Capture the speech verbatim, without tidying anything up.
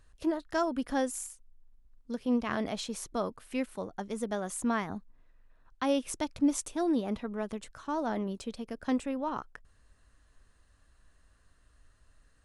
I cannot go because," looking down as she spoke, fearful of Isabella's smile, "I expect Miss Tilney and her brother to call on me to take a country walk."